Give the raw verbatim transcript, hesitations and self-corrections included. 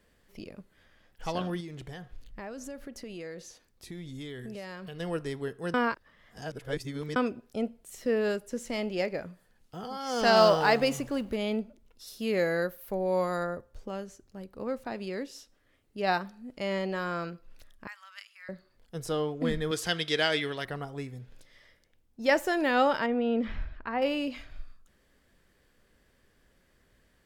you. How so, long were you in Japan? I was there for two years. Two years. Yeah. And then where they were? Where uh, at the um into to San Diego. Oh. So I basically been here for plus like over five years. Yeah, and um, I love it here. And so when it was time to get out, you were like, I'm not leaving. Yes and no. I mean, I